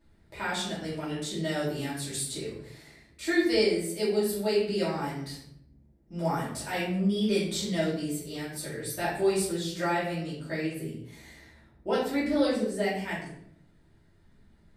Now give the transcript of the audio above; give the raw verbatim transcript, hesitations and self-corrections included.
passionately wanted to know the answers to. Truth is, it was way beyond want. I needed to know these answers. That voice was driving me crazy. What three pillars of Zen had